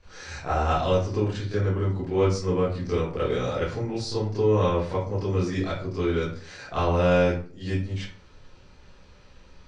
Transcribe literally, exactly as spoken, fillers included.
A, ale toto určite nebudem kupovať znova, kým to napravia. Refundol som to a fakt ma to mrzí, ako to je, ale jednička